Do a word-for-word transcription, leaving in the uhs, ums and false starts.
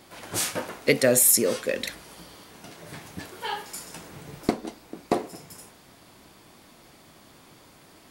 it does seal good.